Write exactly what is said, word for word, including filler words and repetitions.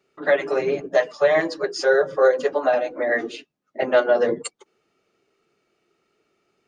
critically, that Clarence would serve for a diplomatic marriage, and none other.